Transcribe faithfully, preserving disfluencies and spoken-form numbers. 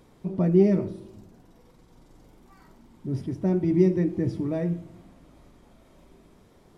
Compañeros, los que están viviendo en Tezulay,